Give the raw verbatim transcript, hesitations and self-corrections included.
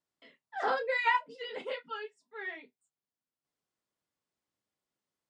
Hunger Action Hippo Sprint!